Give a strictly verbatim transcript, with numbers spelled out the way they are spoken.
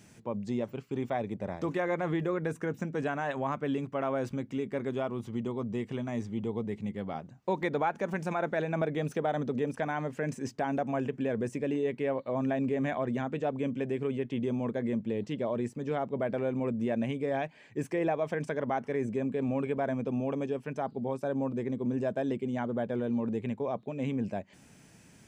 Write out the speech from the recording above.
PUBG या फिर free fire की तरह है। तो क्या करना, वीडियो के डिस्क्रिप्शन पे जाना है, वहाँ पे लिंक पड़ा हुआ है, उसमें क्लिक करके जो यार उस वीडियो को देख लेना इस वीडियो को देखने के बाद। ओके, तो बात कर फ्रेंड्स हमारे पहले नंबर गेम्स के बारे में। तो गेम्स का नाम है friends stand up multiplayer. Basically एक ऑनलाइन गेम है और यहाँ पे जो आप गेम प्ले देख रहे हो ये टीडीएम मोड का गेम प्ले है, ठीक है। और इसमें जो है आपको बैटल रॉयल मोड दिया नहीं गया है। इसके अलावा फ्रेंड्स अगर बात करें इस गेम के मोड के बारे में, तो मोड में जो है फ्रेंड्स आपको बहुत सारे मोड देखने को मिल जाता है, लेकिन यहाँ पे बैटल रॉयल मोड देखने को आपको नहीं मिलता है।